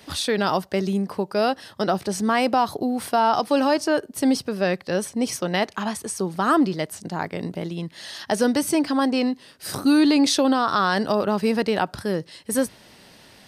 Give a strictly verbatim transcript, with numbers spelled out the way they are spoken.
schöner auf Berlin gucke und auf das Maybachufer, obwohl heute ziemlich bewölkt ist, nicht so nett, aber es ist so warm die letzten Tage in Berlin. Also ein bisschen kann man den Frühling schon erahnen oder auf jeden Fall den April. Es ist